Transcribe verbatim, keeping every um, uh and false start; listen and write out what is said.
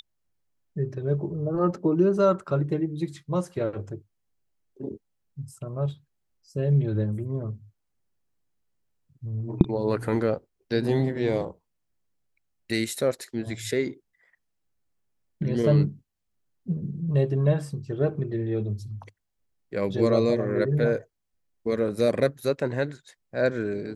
Yetenek onlar artık oluyorsa artık kaliteli müzik çıkmaz ki artık. İnsanlar sevmiyor yani bilmiyorum. Hmm. Vallahi kanka dediğim gibi ya değişti artık müzik şey Ya bilmiyorum. sen ne dinlersin ki? Rap mi dinliyordun sen? Ya bu Ceza aralar falan dedin rap'e ya. bu arada rap zaten her her